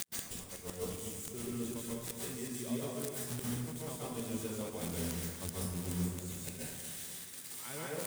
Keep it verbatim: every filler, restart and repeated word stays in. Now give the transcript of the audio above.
I don't